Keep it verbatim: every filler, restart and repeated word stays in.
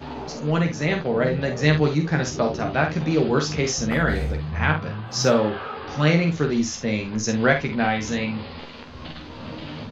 Just one example, right? And the example you kind of spelt out, that could be a worst case scenario that can happen. So planning for these things and recognizing